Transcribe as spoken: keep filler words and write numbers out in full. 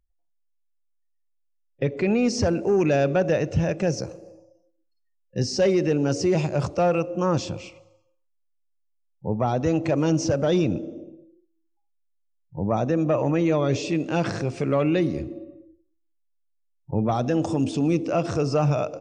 الكنيسة الأولى بدأت هكذا. السيد المسيح اختار اتناشر، وبعدين كمان سبعين، وبعدين بقوا مية وعشرين أخ في العلية، وبعدين خمسمائة أخ